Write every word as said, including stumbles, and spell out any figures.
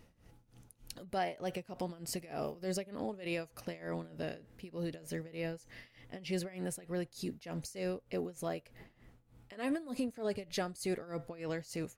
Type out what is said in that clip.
but like a couple months ago, there's like an old video of Claire, one of the people who does their videos, and she was wearing this like really cute jumpsuit. It was like, and I've been looking for like a jumpsuit or a boiler suit